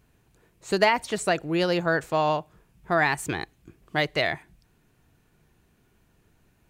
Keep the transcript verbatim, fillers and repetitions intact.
So that's just like really hurtful harassment right there.